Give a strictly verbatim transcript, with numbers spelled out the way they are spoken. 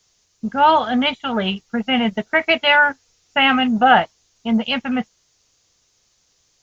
Gull initially presented the cricketer Salman Butt in the infamous